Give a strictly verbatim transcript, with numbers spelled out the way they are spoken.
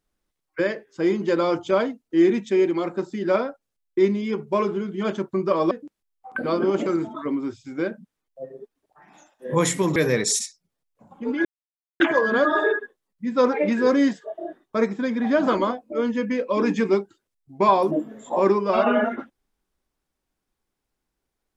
ve Sayın Celal Çay Eğriçayır markasıyla en iyi bal ödülü dünya çapında alan. Celal Bey, hoş geldiniz programımıza siz de. Hoş bulduk ederiz. Şimdi ilk olarak biz, arı, biz arıyız hareketine gireceğiz ama önce bir arıcılık, bal, arılar,